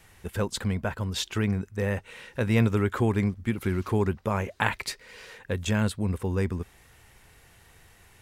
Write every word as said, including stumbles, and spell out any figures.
The felt's coming back on the string there at the end of the recording, beautifully recorded by Act, a jazz wonderful label.